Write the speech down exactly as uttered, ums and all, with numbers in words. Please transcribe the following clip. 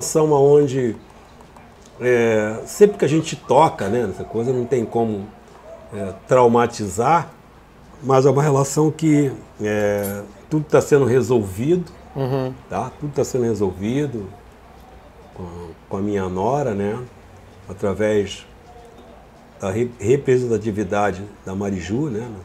Onde é, sempre que a gente toca, né, essa coisa não tem como é, traumatizar, mas é uma relação que é, tudo está sendo resolvido, uhum. tá? Tudo está sendo resolvido com, com a minha nora, né, através da representatividade da Mariju, né,